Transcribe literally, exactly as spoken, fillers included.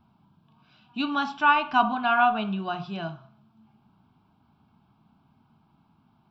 You must try Carbonara when you are here.